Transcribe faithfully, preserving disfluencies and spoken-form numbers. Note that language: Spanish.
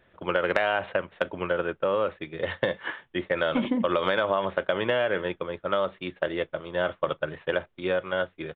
acumular grasa, empecé a acumular de todo, así que dije, no, no, por lo menos vamos a caminar. El médico me dijo, no, sí, salí a caminar, fortalecé las piernas y después